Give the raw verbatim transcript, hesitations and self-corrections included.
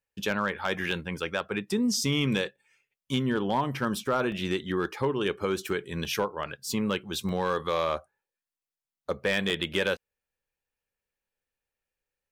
to generate hydrogen, things like that. But it didn't seem that in your long-term strategy that you were totally opposed to it in the short run. It seemed like it was more of a, a Band-Aid to get us